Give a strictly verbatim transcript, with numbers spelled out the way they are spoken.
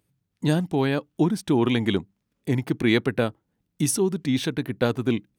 ഞാൻ പോയ ഒരു സ്റ്റോറിലെങ്കിലും എനിക്ക് പ്രിയപ്പെട്ട ഇസോദ് ടി ഷർട്ട് കിട്ടാത്തതിൽ